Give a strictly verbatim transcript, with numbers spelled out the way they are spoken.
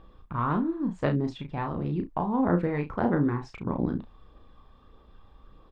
Ah, said Mister Calloway, you are very clever, Master Roland.